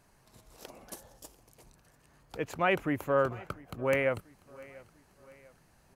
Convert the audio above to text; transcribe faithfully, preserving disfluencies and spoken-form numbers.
It's my preferred way of